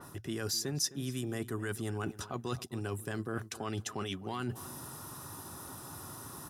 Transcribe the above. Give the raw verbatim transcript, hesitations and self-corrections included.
I P O since E V Maker Rivian went public in November twenty twenty-one.